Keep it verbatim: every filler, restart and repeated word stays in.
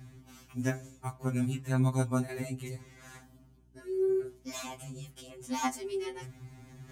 De akkor nem hittél magadban eléggé? Hmm, lehet egyébként, lehet, hogy mindennek